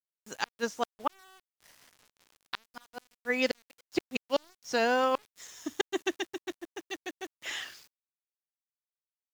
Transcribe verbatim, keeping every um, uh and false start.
I'm just like, well, I'm not free to two people, so